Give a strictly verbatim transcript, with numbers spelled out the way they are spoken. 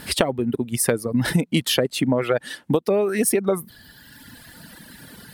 chciałbym drugi sezon i trzeci może, bo to jest jedna z